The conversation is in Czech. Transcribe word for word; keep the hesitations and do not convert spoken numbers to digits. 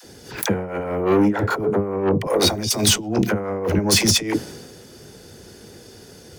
jak zaměstnanců v nemocnici